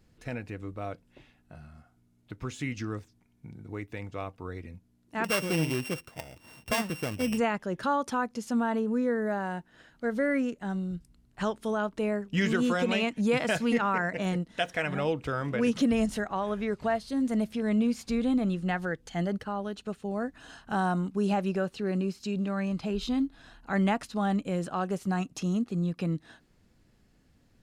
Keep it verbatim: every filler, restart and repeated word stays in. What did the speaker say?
tentative about uh, the procedure of the way things operate. And absolutely. The best thing to do is just call. Talk to somebody. Exactly. Call, talk to somebody. We're uh, we're very um, helpful out there. User-friendly? An- yes, we are. And that's kind of an uh, old term. But we can answer all of your questions. And if you're a new student and you've never attended college before, um, we have you go through a new student orientation. Our next one is August nineteenth, and you can